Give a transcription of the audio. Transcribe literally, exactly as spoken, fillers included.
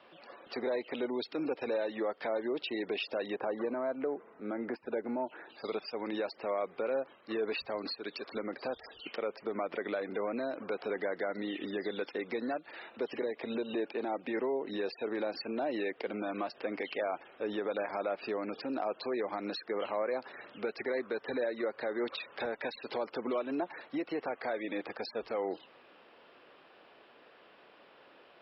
ትግራይ ክልል ውስጥም በተለያዩ አካባቢዎች የበሽታ እየታየ ነው ያለው። መንግስት ደግሞ ህብረተሰቡን እያስተባበረ የበሽታውን ስርጭት ለመግታት ጥረት በማድረግ ላይ እንደሆነ በተደጋጋሚ እየገለጸ ይገኛል። በትግራይ ክልል የጤና ቢሮ የሰርቪላንስና የቅድመ ማስጠንቀቂያ የበላይ ኃላፊ የሆኑትን አቶ ዮሐንስ ገብረሐዋርያ በትግራይ በተለያዩ አካባቢዎች ተከስቷል ተብሏልና የት የት አካባቢ ነው የተከሰተው?